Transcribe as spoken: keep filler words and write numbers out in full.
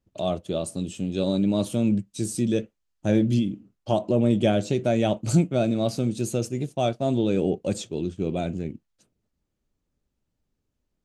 artıyor aslında düşününce. O animasyon bütçesiyle hani bir patlamayı gerçekten yapmak ve animasyon bütçesi arasındaki farktan dolayı o açık oluşuyor bence.